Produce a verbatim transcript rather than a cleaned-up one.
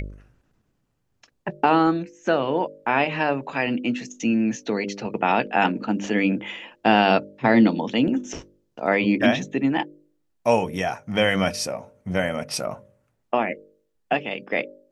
Um, so I have quite an interesting story to talk about, um, considering uh paranormal things. Are you Okay. interested in that? Oh, yeah, very much so. Very much so. All right. Okay, great.